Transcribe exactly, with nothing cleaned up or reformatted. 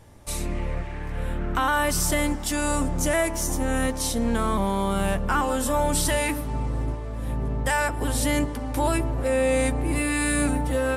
I sent you text that you know that I was home safe. That wasn't the point, babe. You just